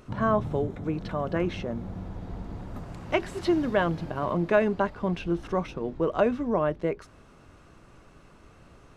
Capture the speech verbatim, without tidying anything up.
powerful retardation. Exiting the roundabout and going back onto the throttle will override the ex